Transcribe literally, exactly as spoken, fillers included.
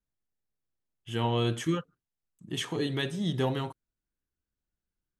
Genre, euh, tu vois, et je crois, il m'a dit, il dormait en...